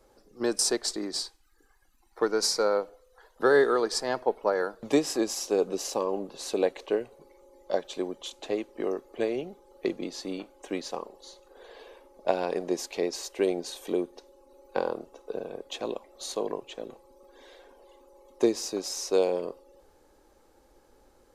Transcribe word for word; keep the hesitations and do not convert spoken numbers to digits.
mid sixties for this uh, very early sample player. This is uh, the sound selector, actually, which tape you're playing, A, B, C, three sounds. Uh, in this case, strings, flute, and uh, cello, solo cello. This is uh,